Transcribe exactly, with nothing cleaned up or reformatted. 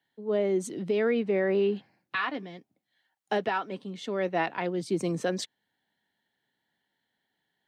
was very, very adamant about making sure that I was using sunscreen.